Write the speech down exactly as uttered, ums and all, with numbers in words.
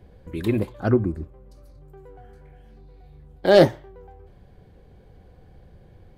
Pilih deh, aduk dulu. Eh,